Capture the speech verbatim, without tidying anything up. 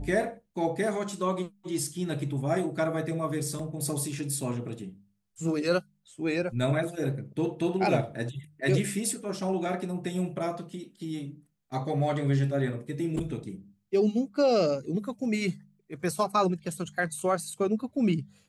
qualquer, qualquer hot dog de esquina que tu vai, o cara vai ter uma versão com salsicha de soja para ti. Zoeira, zoeira. Não é zoeira, cara. Todo, todo Cara, lugar. É, di- é eu, difícil tu achar um lugar que não tenha um prato que, que acomode um vegetariano, porque tem muito aqui. eu nunca, eu nunca comi. O pessoal fala muito questão de carne de soja, essas coisas, eu nunca comi.